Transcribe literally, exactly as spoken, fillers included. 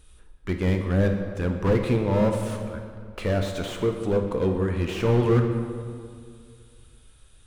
began Grant, then breaking off, cast a swift look over his shoulder.